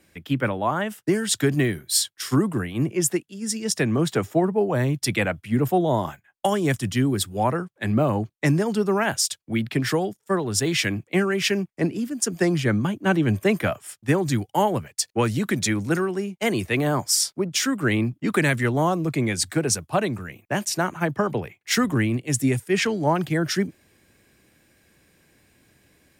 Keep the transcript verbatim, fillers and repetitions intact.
To keep it alive, there's good news. TruGreen is the easiest and most affordable way to get a beautiful lawn. All you have to do is water and mow, and they'll do the rest. Weed control, fertilization, aeration, and even some things you might not even think of. They'll do all of it, while you can do literally anything else. With TruGreen, you can have your lawn looking as good as a putting green. That's not hyperbole. TruGreen is the official lawn care treatment.